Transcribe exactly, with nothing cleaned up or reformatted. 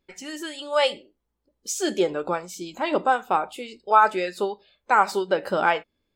其实是因为视点的关系，他有办法去挖掘出大叔的可爱。